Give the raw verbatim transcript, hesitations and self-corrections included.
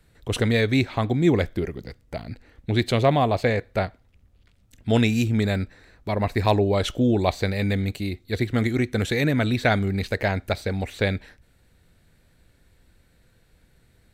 koska mie vihaan, kun miulle tyrkytetään. Mutta sitten se on samalla se, että moni ihminen varmasti haluaisi kuulla sen ennemminkin, ja siksi mä oonkin yrittänyt se enemmän lisämyynnistä kääntää semmoiseen